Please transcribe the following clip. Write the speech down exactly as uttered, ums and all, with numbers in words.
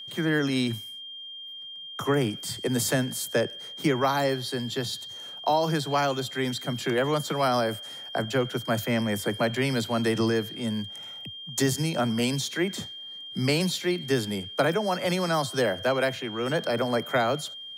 particularly great in the sense that he arrives and just all his wildest dreams come true. Every once in a while, I've, I've joked with my family. It's like my dream is one day to live in Disney on Main Street. Main Street, Disney. But I don't want anyone else there. That would actually ruin it. I don't like crowds.